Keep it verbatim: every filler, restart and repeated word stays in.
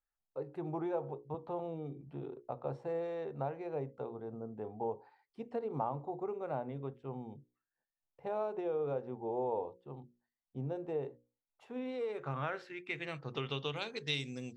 어, 이렇게 우리가 보- 보통 그 아까 새 날개가 있다고 그랬는데 뭐 깃털이 많고 그런 건 아니고 좀 태화되어 가지고 좀 있는데 추위에 강할 수 있게 그냥 도돌도돌하게 돼 있는